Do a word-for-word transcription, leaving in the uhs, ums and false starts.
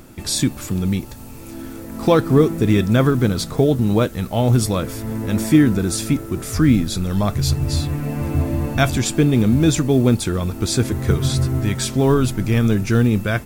soup from the meat. Clark wrote that he had never been as cold and wet in all his life, and feared that his feet would freeze in their moccasins. After spending a miserable winter on the Pacific coast, the explorers began their journey back